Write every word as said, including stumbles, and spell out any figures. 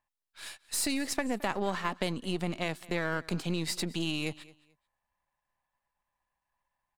So you expect that that will happen even if there continues to be